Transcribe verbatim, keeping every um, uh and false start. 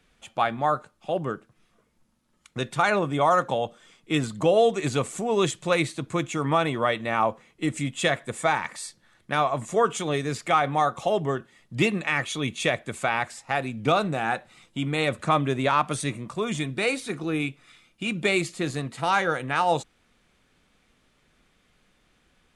by Mark Hulbert. The title of the article is "Gold is a Foolish Place to Put Your Money Right Now If You Check the Facts." Now, unfortunately, this guy, Mark Hulbert, didn't actually check the facts. Had he done that, he may have come to the opposite conclusion. Basically, he based his entire analysis